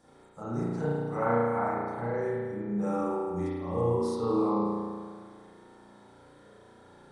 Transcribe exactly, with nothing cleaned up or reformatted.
A little bright-eyed parrot, you know, with oh so long